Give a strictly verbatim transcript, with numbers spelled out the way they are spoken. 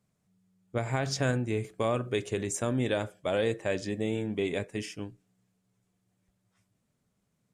و هر چند یک بار به کلیسا میرفت برای تجدید این بیعت شوم